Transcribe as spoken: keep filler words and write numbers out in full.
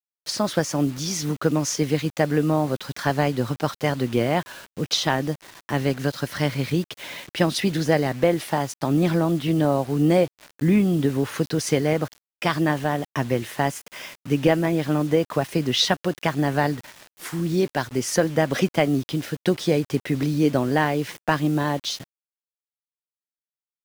cent soixante-dix, vous commencez véritablement votre travail de reporter de guerre au Tchad avec votre frère Eric. Puis ensuite, vous allez à Belfast, en Irlande du Nord, où naît l'une de vos photos célèbres, Carnaval à Belfast. Des gamins irlandais coiffés de chapeaux de carnaval fouillés par des soldats britanniques. Une photo qui a été publiée dans Life, Paris Match,